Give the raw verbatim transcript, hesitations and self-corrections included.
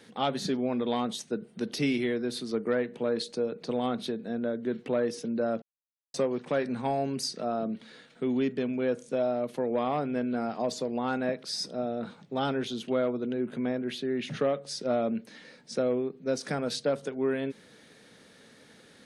Obviously, we wanted to launch the, the T here. This was a great place to, to launch it, and a good place. And uh, so with Clayton Holmes, um, who we've been with uh, for a while, and then uh, also Line-X uh, liners as well with the new Commander Series trucks. Um, so that's kind of stuff that we're in.